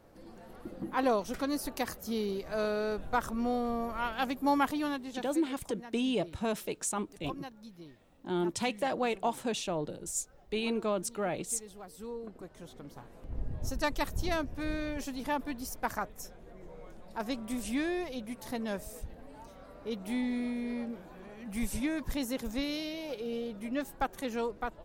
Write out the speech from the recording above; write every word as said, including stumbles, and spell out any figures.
Alors, je connais ce quartier euh, par mon avec mon mari, on a déjà. She doesn't have to be a perfect something. Um, take that weight off her shoulders. Be in God's grace. C'est un quartier un peu, je dirais, un peu disparate, avec du vieux et du très neuf, et du du vieux préservé et du neuf pas très jo- pas